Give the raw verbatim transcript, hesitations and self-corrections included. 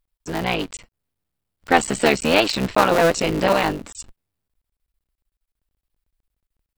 two thousand eight. Press Association follower at Indo Ents.